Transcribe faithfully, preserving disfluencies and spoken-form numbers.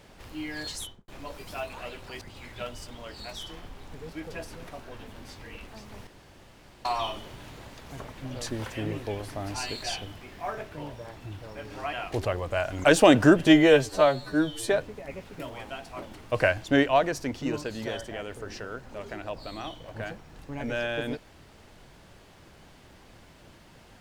here, and what we found in other places we've done similar testing. We've tested a couple of different strains. Um, One, two, three, four, five, six, seven. We'll talk about that. I just want to group. Do you guys talk groups yet? No, we have not talked. Okay, so maybe August and Key, let's have you guys together for sure. That'll kind of help them out. Okay, and then.